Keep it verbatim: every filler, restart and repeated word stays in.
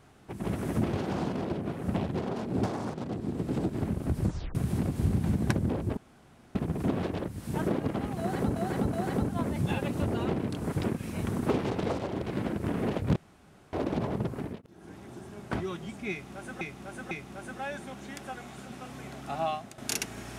Jo, díky. Já jsem, já jsem, já jsem právě soupřic a nemůžu se tam. Aha.